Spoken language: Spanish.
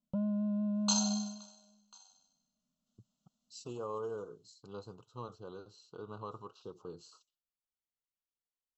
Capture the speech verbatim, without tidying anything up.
Sí, obvio, es- en los centros comerciales es mejor porque pues